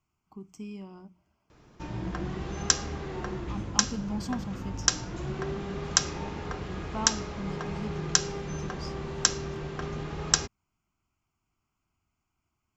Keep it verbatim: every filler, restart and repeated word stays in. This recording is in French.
côté euh, un, un peu de bon sens en fait. Pas on peut abuser de